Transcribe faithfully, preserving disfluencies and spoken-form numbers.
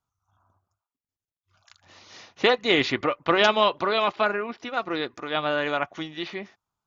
sei a dieci, pro- proviamo, proviamo a fare l'ultima, provi- proviamo ad arrivare a quindici.